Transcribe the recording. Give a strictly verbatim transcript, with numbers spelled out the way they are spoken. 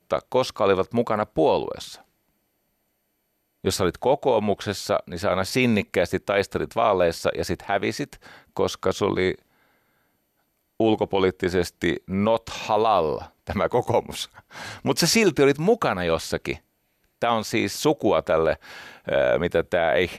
mutta koska olivat mukana puolueessa. Jos olit kokoomuksessa, niin sä aina sinnikkäästi taistelit vaaleissa ja sit hävisit, koska se oli ulkopoliittisesti not halal, tämä kokoomus. Mutta sä silti olit mukana jossakin. Tämä on siis sukua tälle, mitä tämä